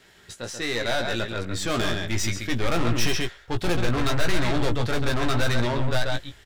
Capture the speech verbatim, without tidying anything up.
stasera della trasmissione di Sigfrido Ranucci potrebbe non andare in onda, potrebbe non andare in onda